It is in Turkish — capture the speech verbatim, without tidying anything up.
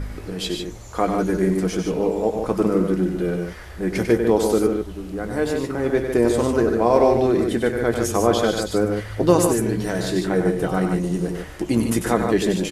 şey, karnında bebeğini taşıdı, o, o kadın öldürüldü, köpek dostları öldürüldü. Yani her şeyini kaybetti. En sonunda var olduğu ekibe karşı savaş açtı. O da aslında elindeki her şeyi kaybetti, aynı gibi. Bu intikam peşine düştü.